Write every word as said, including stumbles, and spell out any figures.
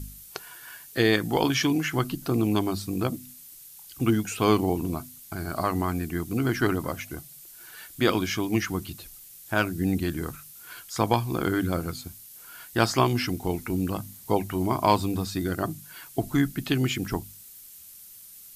E, bu alışılmış vakit tanımlamasında Duyuk Sağıroğlu'na e, armağan ediyor bunu ve şöyle başlıyor. Bir alışılmış vakit, her gün geliyor. Sabahla öğle arası. Yaslanmışım koltuğumda, koltuğuma, ağzımda sigaram. Okuyup bitirmişim çok